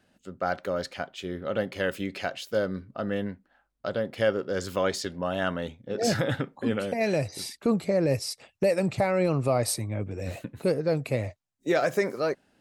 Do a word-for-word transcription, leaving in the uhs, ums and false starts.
the bad guys catch you. I don't care if you catch them. I mean, I don't care that there's Vice in Miami. It's yeah, you know, careless. Couldn't care less. Let them carry on vicing over there. I don't care. Yeah, I think like